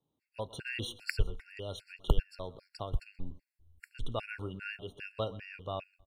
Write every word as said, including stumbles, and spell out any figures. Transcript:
well, to me specifically, yes, I'll talk to him just about every night, just to let me about